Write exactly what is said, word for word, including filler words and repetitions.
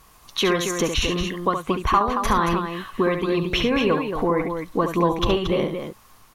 jurisdiction was the Palatine, where the imperial court was located.